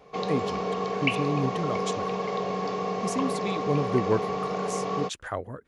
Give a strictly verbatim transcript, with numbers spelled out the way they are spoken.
agent, whose name we do not know. He seems to be one of the working class, which power